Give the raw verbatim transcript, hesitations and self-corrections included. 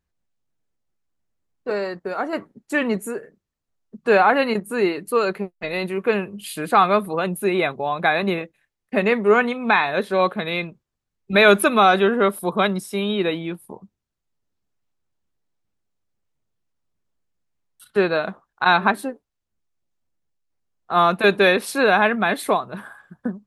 对对，而且就是你自，对，而且你自己做的肯肯定就是更时尚，更符合你自己眼光。感觉你肯定，比如说你买的时候，肯定没有这么就是符合你心意的衣服。是的，啊，还是，啊，对对，是的，还是蛮爽的。